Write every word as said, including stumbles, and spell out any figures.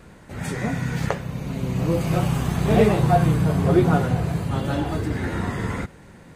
अभी खाना है।